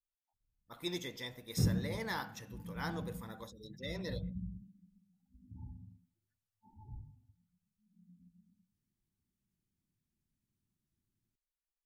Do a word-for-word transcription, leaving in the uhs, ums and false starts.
Ma quindi c'è gente che si allena, c'è tutto l'anno per fare una cosa del genere?